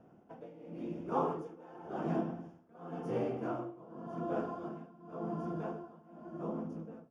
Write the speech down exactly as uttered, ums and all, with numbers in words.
Baby, going to Bethlehem, gonna take a